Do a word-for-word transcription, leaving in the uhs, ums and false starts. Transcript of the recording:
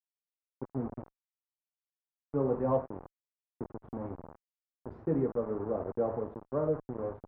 between Philadelphia, which is named the city of brotherly love. Adelphos is brother, Philos